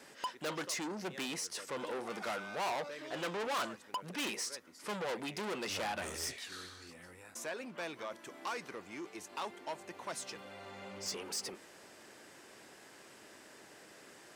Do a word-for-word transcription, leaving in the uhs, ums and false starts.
Number two, The Beast from Over the Garden Wall. And number one, The Beast from What We Do in the Shadows. Selling Belgard to either of you is out of the question. Seems to me.